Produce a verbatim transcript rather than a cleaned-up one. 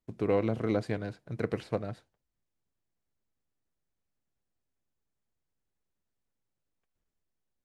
futuro las relaciones entre personas.